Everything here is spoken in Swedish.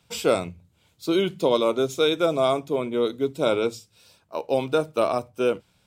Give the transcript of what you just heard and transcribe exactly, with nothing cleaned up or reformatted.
Sedan så uttalade sig denna Antonio Guterres om detta att